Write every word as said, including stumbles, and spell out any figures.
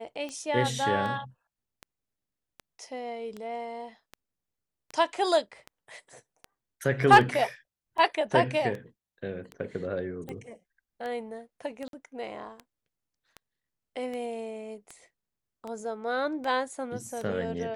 Eşyada Eşya. T ile takılık. Takılık. Takı. Takı takı. Takı. Evet, takı daha iyi oldu. Takı. Aynen. Takılık ne ya? Evet. O zaman ben sana Bir saniye. soruyorum.